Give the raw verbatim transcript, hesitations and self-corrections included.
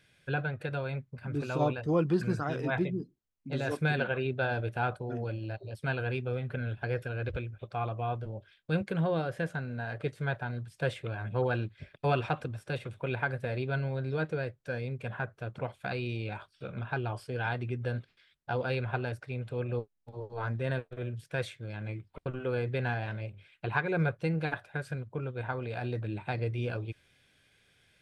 بلبن كده، ويمكن كان في بالظبط، الأول هو البيزنس كان ع... في واحد. البيزنس. بالظبط الأسماء كده. الغريبة بتاعته أيوة. والأسماء الغريبة، ويمكن الحاجات الغريبة اللي بيحطها على بعض و... ويمكن هو أساسا أكيد سمعت عن البيستاشيو، يعني هو ال... هو اللي حط البيستاشيو في كل حاجة تقريبا. ودلوقتي بقت يمكن حتى تروح في أي محل عصير عادي جدا، أو أي محل آيس كريم تقول له عندنا بالبيستاشيو، يعني كله جايبينها. يعني الحاجة لما بتنجح تحس إن كله بيحاول يقلد الحاجة دي أو